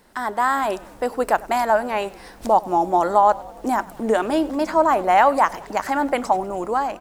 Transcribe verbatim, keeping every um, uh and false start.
อ่าได้ไปคุยกับแม่แล้วยังไงบอกหมอหมอรอเนี่ยเหลือไม่ไม่เท่าไหร่แล้วอยากอยากให้มันเป็นของหนูด้วย